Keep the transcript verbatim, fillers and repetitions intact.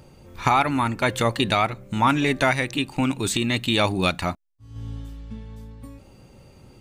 हार मानकर चौकीदार मान लेता है कि खून उसी ने किया हुआ था।